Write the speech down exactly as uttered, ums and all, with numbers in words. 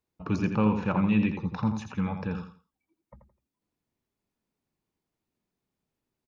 N'imposez pas aux fermiers des contraintes supplémentaires.